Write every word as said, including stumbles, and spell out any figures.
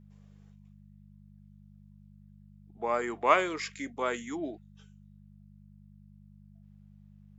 Баю-баюшки, баю.